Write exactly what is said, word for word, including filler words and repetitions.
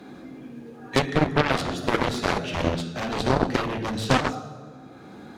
It comprises thirty sections and is located in South